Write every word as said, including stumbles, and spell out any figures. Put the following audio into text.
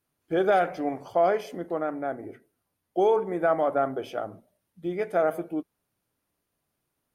پدر جون خواهش میکنم نمیر. قول میدم آدم بشم. دیگه طرف دود